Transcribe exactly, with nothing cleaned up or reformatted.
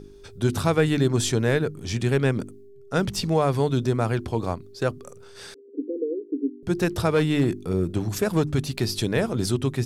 de travailler l'émotionnel, je dirais même un petit mois avant de démarrer le programme. C'est-à-dire peut-être travailler, euh, de vous faire votre petit questionnaire, les auto-questionnaires,